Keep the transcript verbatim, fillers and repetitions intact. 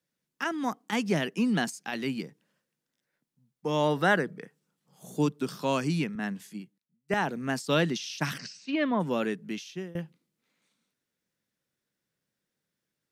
اما اگر این مسئله باور به خودخواهی منفی در مسائل شخصی ما وارد بشه،